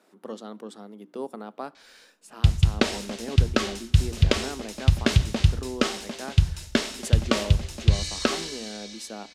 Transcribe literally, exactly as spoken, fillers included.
perusahaan-perusahaan gitu, kenapa saham-saham ownernya udah tinggal dikit, karena mereka fighting terus, mereka bisa jual jual sahamnya, bisa